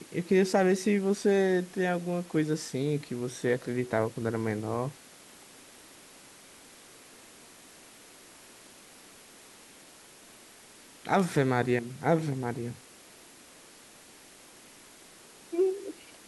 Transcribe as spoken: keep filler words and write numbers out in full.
Eu queria saber se você tem alguma coisa assim que você acreditava quando era menor. Ave Maria, Ave Maria.